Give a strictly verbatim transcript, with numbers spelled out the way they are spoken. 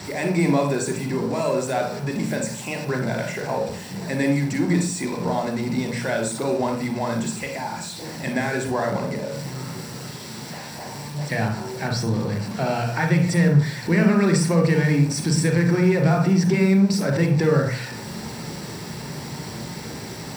The end game of this, if you do it well, is that the defense can't bring that extra help. And then you do get to see LeBron and A D and Trez go one v one and just kick ass. And that is where I want to get. Yeah, absolutely. Uh, I think, Tim, we haven't really spoken any specifically about these games. I think there were